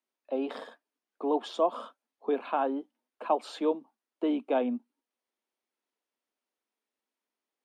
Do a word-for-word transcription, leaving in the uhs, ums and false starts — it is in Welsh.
eich, glywsoch, hwyrhau, calsiwm, deugain.